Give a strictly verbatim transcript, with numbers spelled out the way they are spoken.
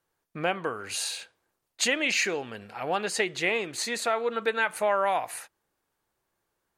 members. Jimmy Schulman. I want to say James. See, so I wouldn't have been that far off.